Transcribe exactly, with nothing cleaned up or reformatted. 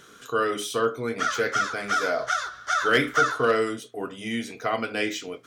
crows circling and checking things out. Great for crows or to use in combination with